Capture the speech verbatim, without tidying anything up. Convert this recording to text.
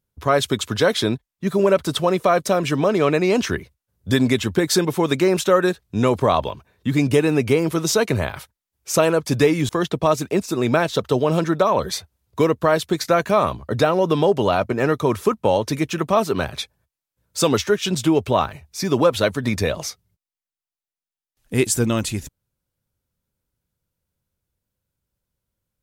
PrizePicks projection, you can win up to twenty-five times your money on any entry. Didn't get your picks in before the game started? No problem. You can get in the game for the second half. Sign up today, use first deposit instantly matched up to one hundred dollars. Go to prize picks dot com or download the mobile app and enter code FOOTBALL to get your deposit match. Some restrictions do apply. See the website for details. It's the ninetieth.